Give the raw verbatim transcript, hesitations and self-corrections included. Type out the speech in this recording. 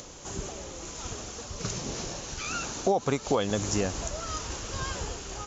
О, прикольно, где?